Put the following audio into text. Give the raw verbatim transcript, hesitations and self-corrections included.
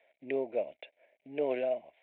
no God, no love.